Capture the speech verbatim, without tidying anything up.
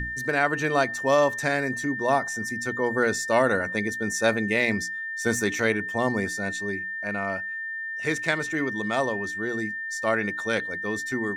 He's been averaging like twelve, ten, and two blocks since he took over as starter. I think it's been seven games since they traded Plumlee, essentially. And uh, his chemistry with LaMelo was really starting to click. Like those two were